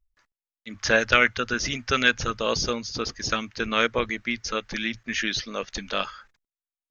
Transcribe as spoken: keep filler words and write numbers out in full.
Im Zeitalter des Internets hat außer uns das gesamte Neubaugebiet Satellitenschüsseln auf dem Dach.